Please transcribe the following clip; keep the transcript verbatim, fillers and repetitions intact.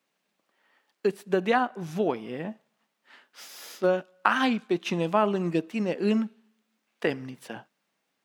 îți dădea voie să ai pe cineva lângă tine în temniță.